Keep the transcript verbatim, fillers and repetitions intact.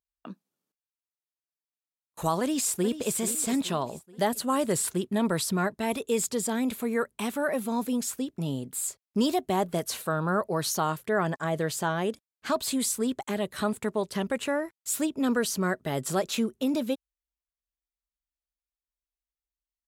Quality sleep is essential. That's why the Sleep Number Smart Bed is designed for your ever-evolving sleep needs. Need a bed that's firmer or softer on either side? Helps you sleep at a comfortable temperature? Sleep Number Smart Beds let you individually